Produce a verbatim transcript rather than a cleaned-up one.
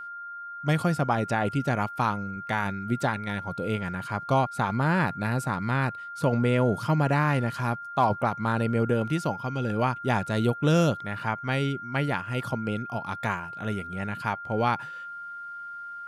ไม่ค่อยสบายใจที่จะรับฟังการวิจารณ์งานของตัวเองอะนะครับก็สามารถนะสามารถส่งเมลเข้ามาได้นะครับตอบกลับมาในเมลเดิมที่ส่งเข้ามาเลยว่าอยากจะยกเลิกนะครับไม่ไม่อยากให้คอมเมนต์ออกอากาศอะไรอย่างเงี้ยนะครับเพราะว่า